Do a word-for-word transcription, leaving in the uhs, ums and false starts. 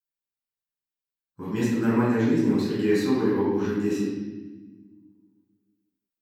Вместо нормальной жизни у Сергея Соболева уже десять